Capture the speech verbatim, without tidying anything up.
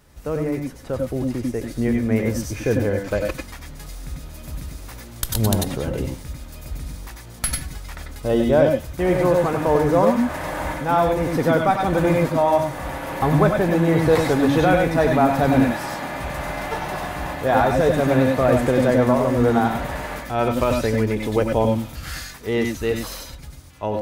thirty-eight to forty-six newton meters, you should hear a click. And when it's ready. There you go. New exhaust manifold is on. Now we need to go back underneath the car and whip in the new system. It should only take about ten minutes. Yeah, I say ten minutes, but it's going to take a lot longer than that. Uh, the first thing we need to whip on is this